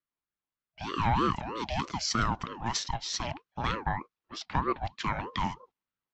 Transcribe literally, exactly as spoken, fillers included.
The area immediately south of Russell Saint Lambert was covered with dry dung.